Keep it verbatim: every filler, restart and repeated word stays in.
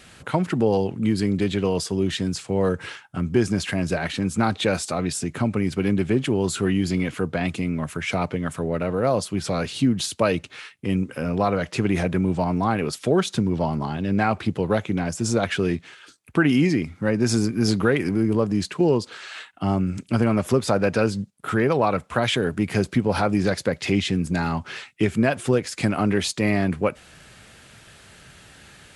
comfortable using digital solutions for um, business transactions, not just obviously companies, but individuals who are using it for banking or for shopping or for whatever else. We saw a huge spike in a lot of activity had to move online. It was forced to move online. And now people recognize this is actually pretty easy, right? This is, this is great. We love these tools. Um, I think on the flip side, that does create a lot of pressure because people have these expectations now. If Netflix can understand what